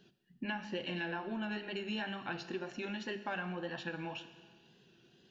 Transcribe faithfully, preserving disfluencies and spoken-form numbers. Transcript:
Nace en la laguna del Meridiano a estribaciones del páramo de las Hermosas.